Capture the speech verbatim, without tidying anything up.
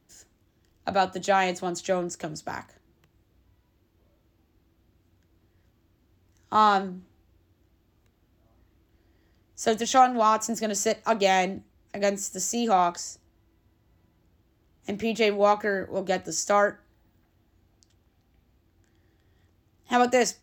about the Giants once Jones comes back. Um. So Deshaun Watson's going to sit again against the Seahawks. And P J Walker will get the start. How about this?